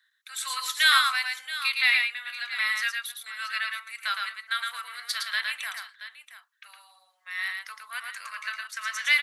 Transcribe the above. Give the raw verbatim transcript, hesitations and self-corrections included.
तो सोचना अपन के टाइम में, मतलब मैं जब स्कूल वगैरह में थी तब इतना फोन वोन चलता नहीं था, तो मैं तो बहुत मतलब समझ रहे